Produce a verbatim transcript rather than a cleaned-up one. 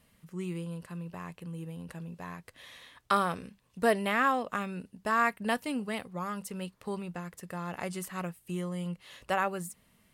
leaving and coming back and leaving and coming back. Um, but now I'm back. Nothing went wrong to make pull me back to God. I just had a feeling that I was